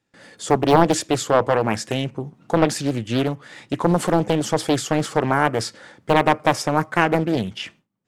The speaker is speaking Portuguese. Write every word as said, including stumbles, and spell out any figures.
sobre onde esse pessoal parou mais tempo, como eles se dividiram e como foram tendo suas feições formadas pela adaptação a cada ambiente.